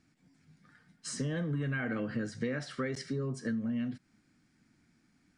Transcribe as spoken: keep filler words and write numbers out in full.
San Leonardo has vast rice fields and land.